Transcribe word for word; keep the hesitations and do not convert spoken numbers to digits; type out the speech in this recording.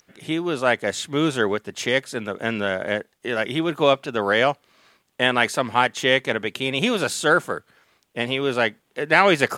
he was like a schmoozer with the chicks and the and the uh, like. He would go up to the rail, and like some hot chick in a bikini. He was a surfer, and he was like. Now he's a